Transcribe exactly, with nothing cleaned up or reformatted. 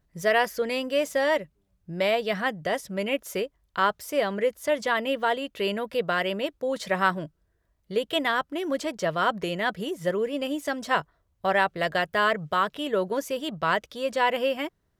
ज़रा सुनेंगे सर, मैं यहाँ दस मिनट से आपसे अमृतसर जाने वाली ट्रेनों के बारे में पूछ रहा हूँ, लेकिन आपने मुझे जवाब देना भी ज़रूरी नहीं समझा और आप लगातार बाकी लोगों से ही बात किए जा रहे हैं।